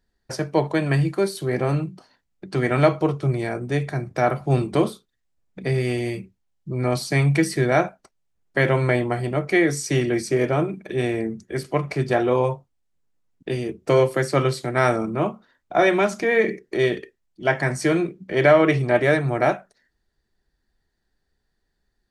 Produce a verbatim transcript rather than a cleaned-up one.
Hace poco en México estuvieron, tuvieron la oportunidad de cantar juntos. eh, no sé en qué ciudad, pero me imagino que si lo hicieron eh, es porque ya lo eh, todo fue solucionado, ¿no? Además que eh, la canción era originaria de Morat.